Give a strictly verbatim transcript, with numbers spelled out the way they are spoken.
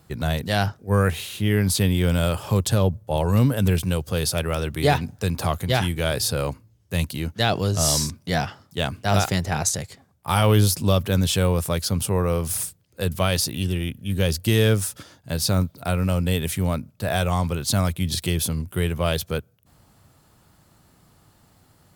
at night. Yeah. We're here in San Diego in a hotel ballroom, and there's no place I'd rather be yeah. than, than talking yeah. to you guys. So thank you. That was, um, yeah. Yeah. That was I, fantastic. I always love to end the show with like some sort of advice that either you guys give. And it sounds, I don't know, Nate, if you want to add on, but it sounded like you just gave some great advice, but